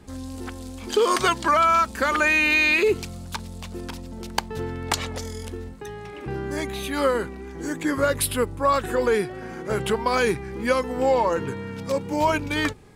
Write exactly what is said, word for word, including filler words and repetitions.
To the broccoli! Make sure you give extra broccoli uh, to my young ward. A boy needs